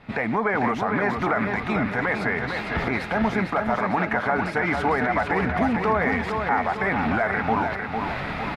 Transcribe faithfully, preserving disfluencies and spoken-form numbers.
De nueve euros al mes durante quince meses. Estamos en Plaza Ramón y Cajal seis o en abatel punto es. Abatel, la revolución.